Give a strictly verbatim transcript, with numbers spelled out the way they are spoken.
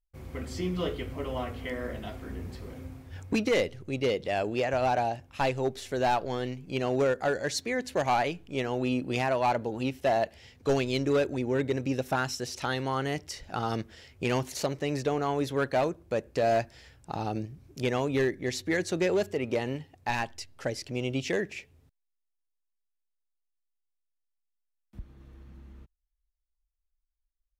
but it seemed like you put a lot of care and effort into it. We did, we did. Uh, we had a lot of high hopes for that one. You know, we're, our, our spirits were high. You know, we, we had a lot of belief that going into it, we were going to be the fastest time on it. Um, you know, some things don't always work out, but, uh, um, you know, your, your spirits will get lifted again at Christ Community Church.